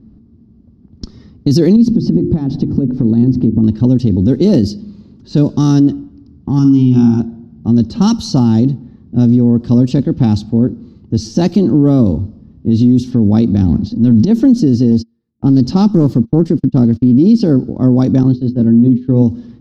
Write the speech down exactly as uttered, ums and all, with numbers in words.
Is there any specific patch to click for landscape on the color table? There is. So on, on, the, uh, on the top side of your color checker passport, the second row is used for white balance. And the difference is, is on the top row for portrait photography, these are, are white balances that are neutral